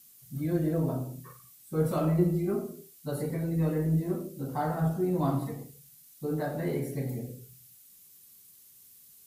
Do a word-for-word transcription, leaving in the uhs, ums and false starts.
zero zero one. So it's already zero. The second is already zero. The third has to be in one set. So that apply x get here.